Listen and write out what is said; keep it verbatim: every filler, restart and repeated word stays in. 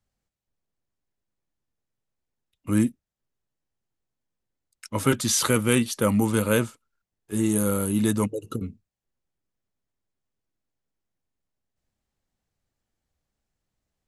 Oui. En fait, il se réveille, c'était un mauvais rêve, et euh, il est dans Malcolm.